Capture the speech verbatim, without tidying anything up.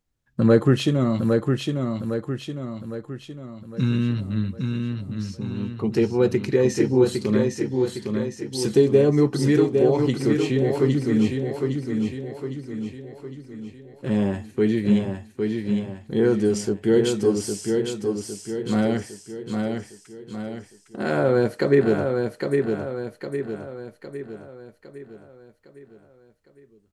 Não vai curtir não, não vai curtir não, não vai curtir não, não vai curtir não, não vai curtir não, não Uhum, vai curtir não. uhum. Sim, com o tempo vai ter que Uhum. criar Com o esse tempo vai ter que gosto, criar né? esse gosto, né? Esse Pra você ter gosto, ideia, né? o meu Pra você ter primeiro ideia, o meu porre que eu primeiro tive foi porre de que eu vinho. tive foi de vinho. Foi de vinho, foi de vinho. É, foi de vinho. É, foi de vinho. Meu Deus, foi o pior de todos, foi o pior de todos, foi o pior de maior, maior, maior. Ah, vai ficar bêbado. Ah, vai ficar bêbado. Ah, vai ficar bêbado. Ah, vai ficar bêbado. Ah, vai ficar bêbado. Ah, vai ficar bêbado. Ah, vai ficar bêbado.